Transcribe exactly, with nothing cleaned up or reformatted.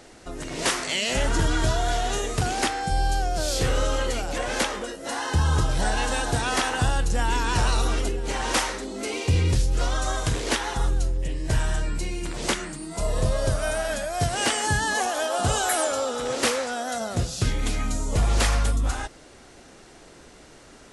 And you know, surely girl, without without a doubt, you got me strong now, and I need you more. Cause you are my